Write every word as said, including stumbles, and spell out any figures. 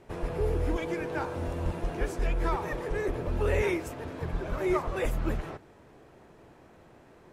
You ain't gonna die. Just stay calm. Please. Please, please, please.